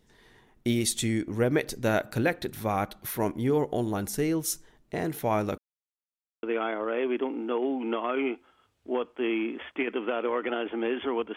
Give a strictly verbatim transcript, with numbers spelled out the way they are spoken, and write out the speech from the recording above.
is to remit the collected V A T from your online sales and file a... The I R A, we don't know now what the state of that organism is or what the